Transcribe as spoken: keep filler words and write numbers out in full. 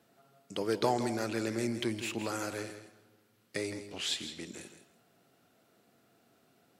Dove domina l'elemento insulare è impossibile.